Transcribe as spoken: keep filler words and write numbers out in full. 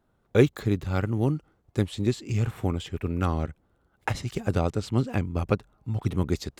أکۍ خریدارن ووٚن تمہِ سٕندِس اِیر فونس ہیوٚتُن نار۔ اسہِ ہیٚکہ عدالتس منٛز امہِ باپت مقدمہٕ گژھِتھ۔